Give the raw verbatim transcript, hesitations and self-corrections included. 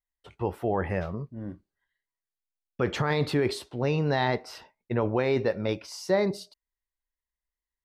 before him, mm. but trying to explain that in a way that makes sense